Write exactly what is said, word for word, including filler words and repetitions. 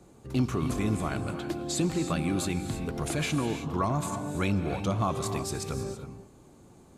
Improve the environment simply by using the professional Graf rainwater harvesting system.